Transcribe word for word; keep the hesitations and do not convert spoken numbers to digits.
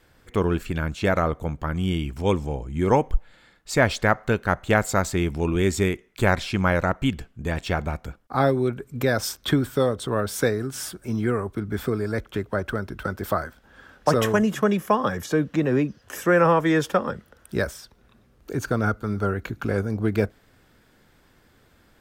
Directorul financiar al companiei Volvo Europe se așteaptă ca piața să evolueze chiar și mai rapid de acea dată. I would guess two-thirds of our sales in Europe will be fully electric by twenty twenty-five. By so, twenty twenty-five, so you know, three and a half years time. Yes, it's going to happen very quickly. I think we get